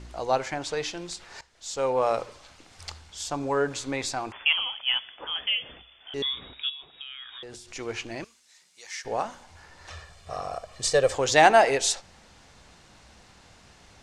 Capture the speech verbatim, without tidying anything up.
a lot of translations. So uh, some words may sound his Jewish name, Yeshua. Uh, instead of Hosanna, it's